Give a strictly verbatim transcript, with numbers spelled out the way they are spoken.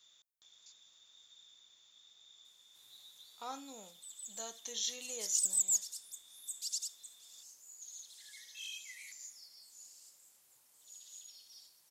А ну, да ты железная.